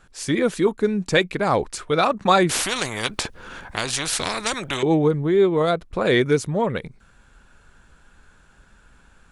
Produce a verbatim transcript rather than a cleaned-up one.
See if you can take it out without my filling it, as you saw them do when we were at play this morning.